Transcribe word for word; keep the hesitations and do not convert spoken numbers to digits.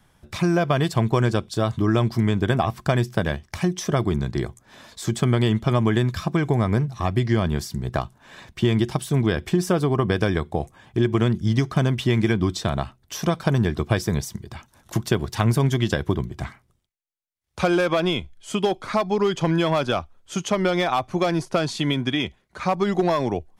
탈레반이 정권을 잡자 놀란 국민들은 아프가니스탄을 탈출하고 있는데요. 수천 명의 인파가 몰린 카불 공항은 아비규환이었습니다. 비행기 탑승구에 필사적으로 매달렸고 일부는 이륙하는 비행기를 놓지 않아 추락하는 일도 발생했습니다. 국제부 장성주 기자의 보도입니다. 탈레반이 수도 카불을 점령하자 수천 명의 아프가니스탄 시민들이 카불 공항으로